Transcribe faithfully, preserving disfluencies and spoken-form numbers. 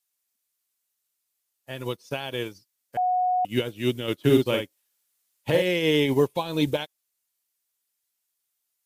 And what's sad is, you as you know too, it's like, hey, we're finally back.